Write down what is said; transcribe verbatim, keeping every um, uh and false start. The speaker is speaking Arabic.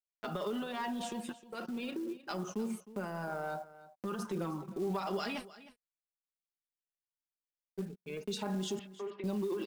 بقول له يعني شوف ستارت ميل او شوف فورست جامب واي مفيش حد بيشوف فورست جامب ويقول